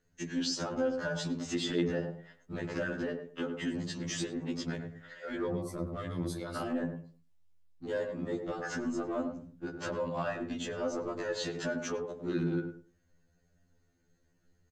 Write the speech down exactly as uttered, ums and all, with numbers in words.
Güç standart karşılık bize şeyde, Mac'lerde dört yüz nit mi, üç yüz elli nit mi? Öyle olmasa aynı olması lazım. Aynen. Yani Mac baktığın zaman tamam ayrı bir cihaz ama gerçekten çok ıı,